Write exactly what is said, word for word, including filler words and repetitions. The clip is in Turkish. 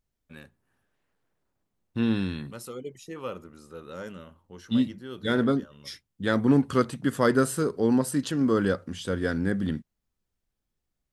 Yani Hmm. mesela öyle bir şey vardı bizde de aynen. Hoşuma İyi. gidiyordu Yani ya bir ben yandan. yani bunun pratik bir faydası olması için mi böyle yapmışlar yani ne bileyim.